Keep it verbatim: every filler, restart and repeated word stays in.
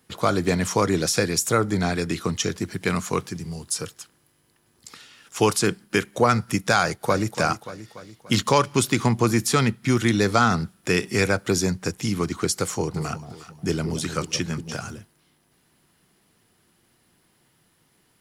dal quale viene fuori la serie straordinaria dei concerti per pianoforte di Mozart. Forse per quantità e qualità, il corpus di composizioni più rilevante e rappresentativo di questa forma della musica occidentale.